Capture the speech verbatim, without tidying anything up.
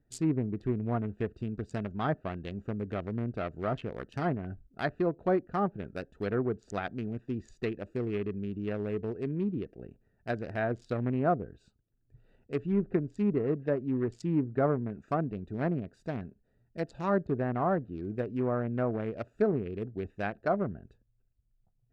Receiving between one and fifteen percent of my funding from the government of Russia or China, I feel quite confident that Twitter would slap me with the state-affiliated media label immediately, as it has so many others. If you've conceded that you receive government funding to any extent, it's hard to then argue that you are in no way affiliated with that government.